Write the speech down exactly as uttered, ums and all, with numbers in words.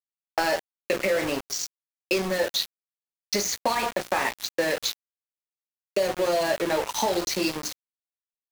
uh, the Pyrenees, in that despite the fact that there were, you know, whole teams